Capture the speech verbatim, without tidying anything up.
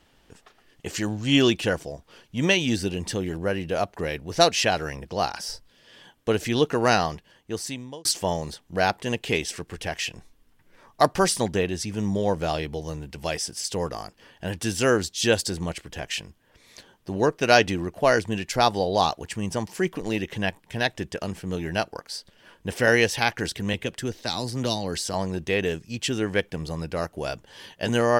If you're really careful, you may use it until you're ready to upgrade without shattering the glass. But if you look around, you'll see most phones wrapped in a case for protection. Our personal data is even more valuable than the device it's stored on, and it deserves just as much protection. The work that I do requires me to travel a lot, which means I'm frequently to connect, connected to unfamiliar networks. Nefarious hackers can make up to one thousand dollars selling the data of each of their victims on the dark web, and there are